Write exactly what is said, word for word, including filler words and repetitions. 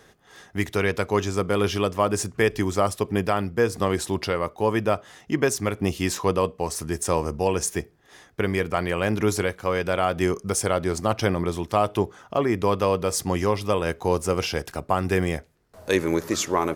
Viktorija je također zabeležila dvadeset peti uzastopni dan bez novih slučajeva kovida i bez smrtnih ishoda od posljedica ove bolesti. Premijer Daniel Andrews rekao je da, radi, da se radi o značajnom rezultatu, ali i dodao da smo još daleko od završetka pandemije. Even with this run of